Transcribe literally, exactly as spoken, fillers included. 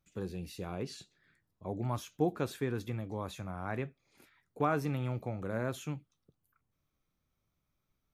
presenciais, algumas poucas feiras de negócio na área, quase nenhum congresso,